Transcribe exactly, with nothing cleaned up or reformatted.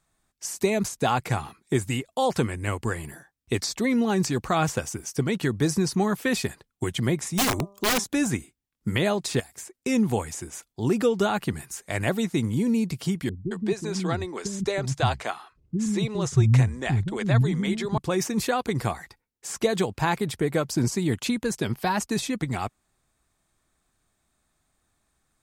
Stamps dot com is the ultimate no-brainer. It streamlines your processes to make your business more efficient, which makes you less busy. Mail checks, invoices, legal documents, and everything you need to keep your, your business running with Stamps dot com. Seamlessly connect with every major place and shopping cart. Schedule package pickups and see your cheapest and fastest shipping options.